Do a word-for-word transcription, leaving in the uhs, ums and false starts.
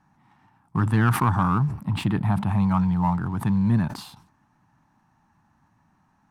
were there for her, and she didn't have to hang on any longer. Within minutes,